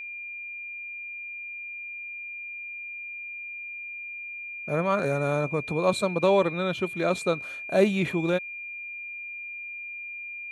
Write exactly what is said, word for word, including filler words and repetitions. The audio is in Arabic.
انا ما يعني انا كنت اصلا بدور ان انا اشوف لي اصلا اي شغلانه